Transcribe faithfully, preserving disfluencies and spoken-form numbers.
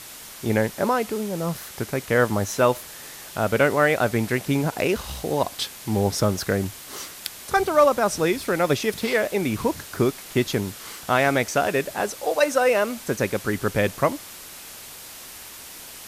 You know, am I doing enough to take care of myself? Uh, but don't worry, I've been drinking a lot more sunscreen. Time to roll up our sleeves for another shift here in the Hook Cook kitchen. I am excited, as always I am, to take a pre-prepared prompt